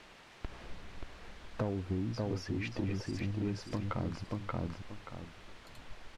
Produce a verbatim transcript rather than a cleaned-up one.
Talvez, Talvez você esteja sendo espancado, espancado, espancado.